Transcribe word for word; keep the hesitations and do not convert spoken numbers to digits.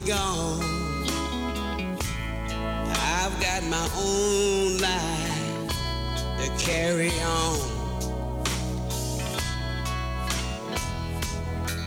Gone. I've got my own life to carry on.